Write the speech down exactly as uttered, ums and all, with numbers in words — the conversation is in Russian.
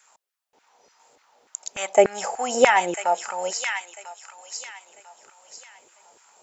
это нихуя не вопрос